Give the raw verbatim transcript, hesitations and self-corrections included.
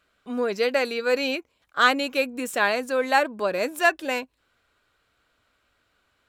म्हजे डिलिव्हरींत आनीक एक दिसाळें जोडल्यार बरेंच जातलें.